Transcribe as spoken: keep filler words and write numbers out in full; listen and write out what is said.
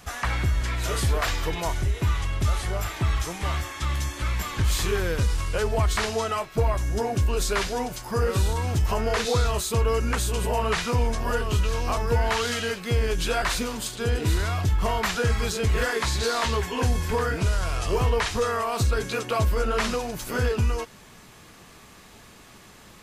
That's right, come on. That's right, come on. Shit, they watching when I park Ruthless and Roof Chris. I'm on well, so the initials on a dude rich. I gon' eat again, Jack Houston, Hum Dingus and Gates, yeah, I'm the blueprint. Well apparel, I stay dipped off in a new fit.